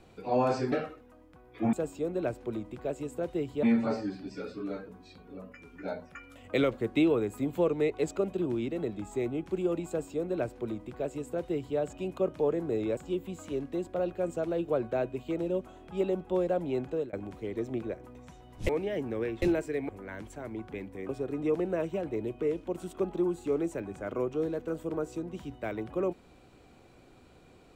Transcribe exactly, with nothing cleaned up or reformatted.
de las políticas y estrategias. Énfasis especial sobre la condición de la mujer migrante. El objetivo de este informe es contribuir en el diseño y priorización de las políticas y estrategias que incorporen medidas y eficientes para alcanzar la igualdad de género y el empoderamiento de las mujeres migrantes. En la ceremonia Land Summit veinte veinte se rindió homenaje al D N P por sus contribuciones al desarrollo de la transformación digital en Colombia.